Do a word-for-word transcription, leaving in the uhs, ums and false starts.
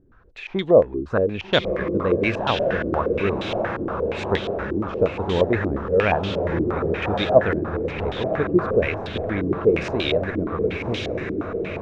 She rose and shepherded the ladies out of one room. Strickland shut the door behind her and, moving to the other end of the table, took his place between the K C and the government table.